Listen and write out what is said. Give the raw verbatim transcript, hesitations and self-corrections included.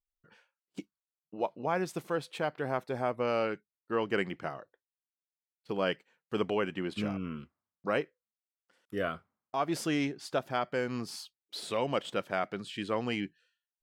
he, wh- why does the first chapter have to have a girl getting depowered? To like, for the boy to do his job, mm. right? Yeah. Obviously, stuff happens. So much stuff happens. She's only